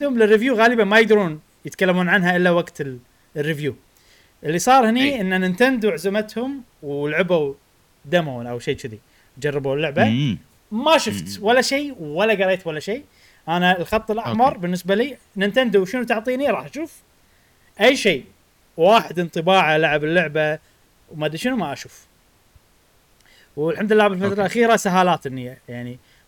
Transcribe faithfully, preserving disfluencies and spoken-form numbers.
ثم للريفيو غالبا ما يقدرون يتكلمون عنها الا وقت الريفيو. اللي صار هني أي. ان نينتندو عزمتهم ولعبوا ديمو او شيء كذي، جربوا اللعبه. مم. ما شفت مم. ولا شيء ولا قريت ولا شيء. انا الخط الاحمر أوكي. بالنسبه لي نينتندو شنو تعطيني راح اشوف اي شيء، واحد انطباع لعب اللعبه وما ادري شنو ما اشوف. والحمد لله بالفتره أوكي. الاخيره سهالات النيه يعني